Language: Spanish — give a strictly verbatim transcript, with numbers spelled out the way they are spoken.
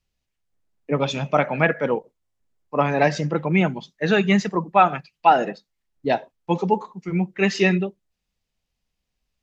en ocasiones para comer, pero por lo general siempre comíamos. ¿Eso de quién se preocupaba? Nuestros padres. Ya, poco a poco fuimos creciendo